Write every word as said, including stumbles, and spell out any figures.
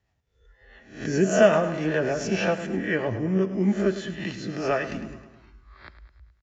Besitzer haben die Hinterlassenschaften ihrer Hunde unverzüglich zu beseitigen.